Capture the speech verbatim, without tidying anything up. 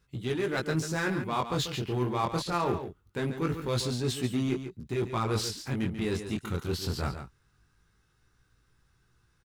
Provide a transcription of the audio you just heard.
ییٚلہِ رتن سین واپس چتور واپس آو، تٔمۍ کوٚر فٲصلہٕ زِ سُہ دِیہِ دیوپالس امہِ بے عزتی خٲطرٕ سزا۔